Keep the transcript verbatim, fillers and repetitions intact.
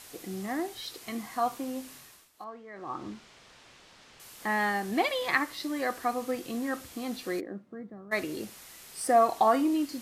nourished and healthy all year long. Uh, many actually are probably in your pantry or fridge already. So all you need to